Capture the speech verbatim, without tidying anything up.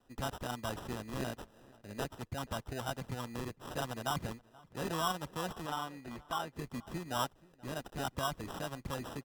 touchdown by Sam Mitch. And the next attempt by Cole Hackathorn made it seven to nothing. Later on in the first round, the five fifty-two mark, the Units capped off a seven-play,